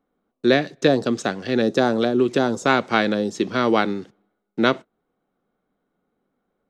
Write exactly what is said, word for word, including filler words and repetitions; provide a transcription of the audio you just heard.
และแจ้งคำสั่งให้นายจ้างและลูกจ้างทราบภายในสิบห้าวันนับ